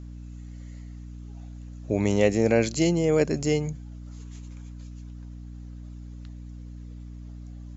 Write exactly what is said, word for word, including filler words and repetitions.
у меня день рождения в этот день